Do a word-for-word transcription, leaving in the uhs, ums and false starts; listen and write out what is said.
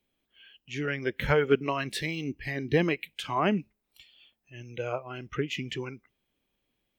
during the COVID nineteen pandemic time, and uh, I am preaching to an